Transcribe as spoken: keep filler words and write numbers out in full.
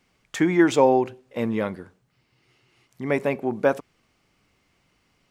two years old and younger. You may think, well, Beth,